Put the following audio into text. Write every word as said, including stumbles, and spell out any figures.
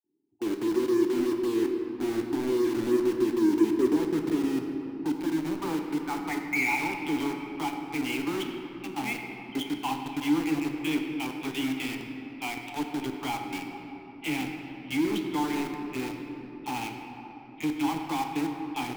And you started this, uh, this nonprofit, uh,